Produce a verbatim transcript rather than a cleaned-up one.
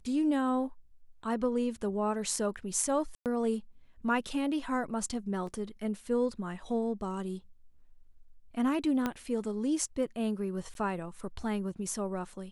Do you know, I believe the water soaked me so thoroughly, my candy heart must have melted and filled my whole body. And I do not feel the least bit angry with Fido for playing with me so roughly.